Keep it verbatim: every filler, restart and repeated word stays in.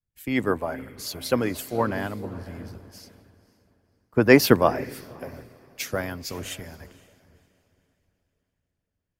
fever virus or some of these foreign animal diseases, could they survive a transoceanic